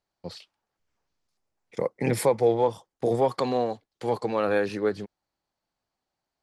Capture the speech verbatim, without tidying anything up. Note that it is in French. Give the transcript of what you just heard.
pense. Tu vois? Une fois pour voir pour voir comment pour voir comment elle réagit, ouais, dis